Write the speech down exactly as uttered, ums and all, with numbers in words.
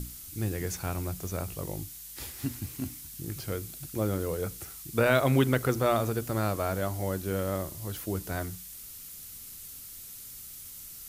négy egész három lett az átlagom. Úgyhogy nagyon jól jött. De amúgy meg közben az egyetem elvárja, hogy, hogy full time.